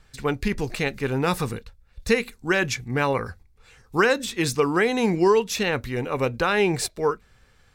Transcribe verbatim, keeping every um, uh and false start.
when people can't get enough of it. Take Reg Meller. Reg is the reigning world champion of a dying sport.